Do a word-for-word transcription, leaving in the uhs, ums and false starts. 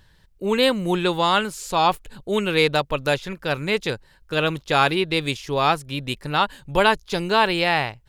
उ'नें मुल्लवान साफ्ट हुनरै दा प्रदर्शन करने च कर्मचारियें दे विश्वास गी दिक्खना बड़ा चंगा रेहा ऐ।